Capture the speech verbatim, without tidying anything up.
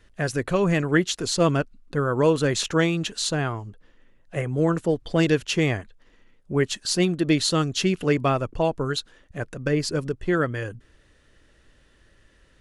As the Kohen reached the summit, there arose a strange sound, a mournful, plaintive chant, which seemed to be sung chiefly by the paupers at the base of the pyramid.